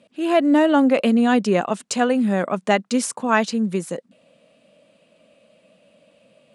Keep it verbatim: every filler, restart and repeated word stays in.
He had no longer any idea of telling her of that disquieting visit.